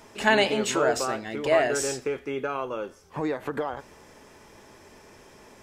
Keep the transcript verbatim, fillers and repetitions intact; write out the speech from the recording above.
kind of interesting, I guess. two hundred fifty dollars. Oh yeah, I forgot.